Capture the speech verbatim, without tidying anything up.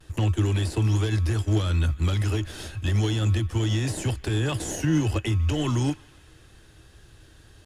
Tant que l'on est sans nouvelles d'Erwan, malgré les moyens déployés sur terre, sur et dans l'eau,